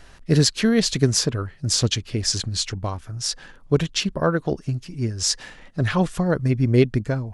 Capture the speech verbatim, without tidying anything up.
It is curious to consider, in such a case as Mister Boffin's, what a cheap article ink is, and how far it may be made to go.